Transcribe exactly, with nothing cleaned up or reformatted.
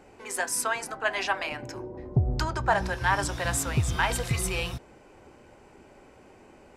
Otimizações no planejamento. Tudo para tornar as operações mais eficientes.